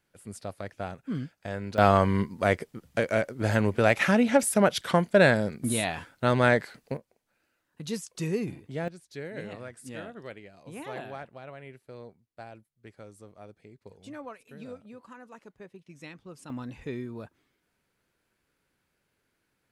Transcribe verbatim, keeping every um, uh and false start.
and stuff like that. Mm. And um, like uh, uh, the hen would be like, how do you have so much confidence? Yeah. And I'm like, well, I just do. Yeah, I just do. Yeah. Like, screw yeah. everybody else. Yeah. Like, why, why do I need to feel bad because of other people? Do you know what? You're, you're kind of like a perfect example of someone who